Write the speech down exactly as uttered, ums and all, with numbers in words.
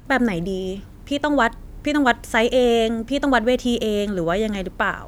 แบบไหนดีพี่ต้องวัดพี่ต้องวัดไซส์เองพี่ต้องวัดเวทีเองหรือว่ายังไงหรือเปล่า